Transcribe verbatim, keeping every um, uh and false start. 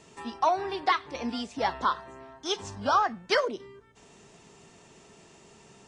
The only doctor in these here parts. It's your duty.